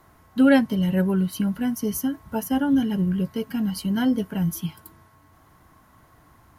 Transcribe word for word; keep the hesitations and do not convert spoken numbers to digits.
Durante la Revolución francesa pasaron a la Biblioteca Nacional de Francia.